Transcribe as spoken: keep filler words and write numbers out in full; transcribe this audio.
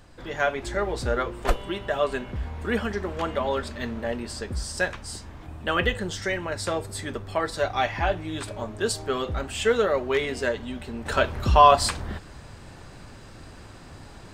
We have a turbo setup for three thousand three hundred one dollars and ninety-six cents. Now I did constrain myself to the parts that I have used on this build. I'm sure there are ways that you can cut cost